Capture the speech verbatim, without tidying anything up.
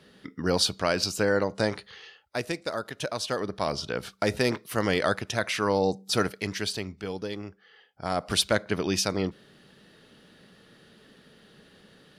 real surprises there, I don't think. I think the architect, I'll start with the positive. I think from a architectural sort of interesting building uh, perspective, at least on the